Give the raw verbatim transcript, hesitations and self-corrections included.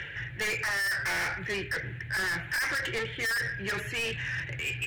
They are, uh, the uh, fabric in here, you'll see,